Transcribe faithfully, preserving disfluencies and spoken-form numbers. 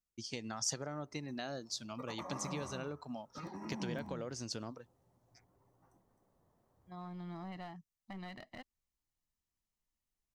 Dije, no, Zebra no tiene nada en su nombre. Yo pensé que iba a ser algo como que tuviera colores en su nombre. No, no, no, era... Bueno, era... era...